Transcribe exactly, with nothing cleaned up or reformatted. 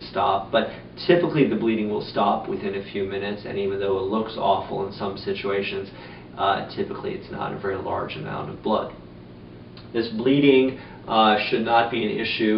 stop, but typically the bleeding will stop within a few minutes, and even though it looks awful in some situations, uh, typically it's not a very large amount of blood. This bleeding uh, should not be an issue